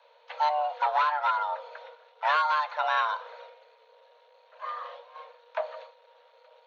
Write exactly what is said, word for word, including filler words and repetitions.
and a water bottle. They're not allowed to come out.